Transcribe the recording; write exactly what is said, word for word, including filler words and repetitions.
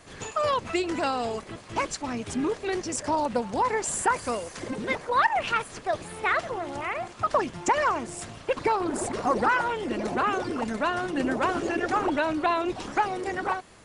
Oh, bingo! That's why its movement is called the water cycle. But water has to go somewhere. Oh, it does! It goes around and around and around and around and around, round, round, round and around.